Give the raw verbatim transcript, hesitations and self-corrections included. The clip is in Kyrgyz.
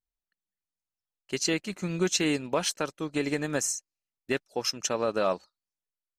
Кечээки күнгө чейин баш тартуу келген эмес, — деп кошумчалады ал.